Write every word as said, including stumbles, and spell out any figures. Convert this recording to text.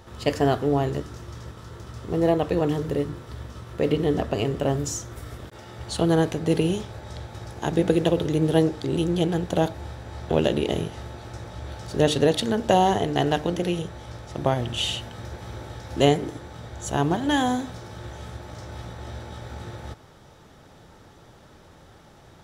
check sa akong wallet. Manira na pa one hundred. Pwede na na pang entrance. So, na nata diri. Abi, pagod ako linya ng truck. Wala di ay. So, diretso-diretso lang ta. And nana ko diri sa barge. Then, samal na.